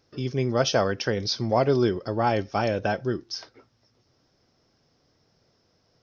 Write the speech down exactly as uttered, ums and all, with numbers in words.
Evening rush hour trains from Waterloo arrive via that route.